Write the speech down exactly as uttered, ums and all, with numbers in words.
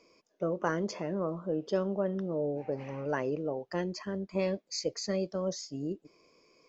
老闆請我去將軍澳榮禮路間餐廳食西多士